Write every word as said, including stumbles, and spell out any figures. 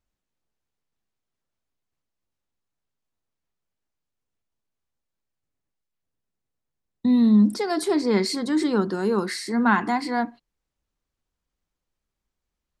嗯，这个确实也是，就是有得有失嘛。但是